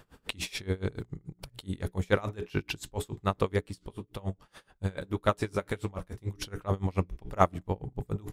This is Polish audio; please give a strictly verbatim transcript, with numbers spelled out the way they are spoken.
jakiś taki, jakąś radę, czy, czy sposób na to, w jaki sposób tą edukację z zakresu marketingu czy reklamy można by poprawić, bo, bo według